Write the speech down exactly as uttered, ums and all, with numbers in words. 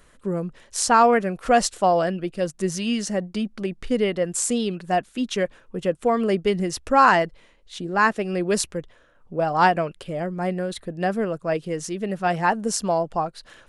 bridegroom, soured and crestfallen because disease had deeply pitted and seamed that feature which had formerly been his pride, she laughingly whispered, "Well, I don't care. My nose could never look like his, even if I had the smallpox,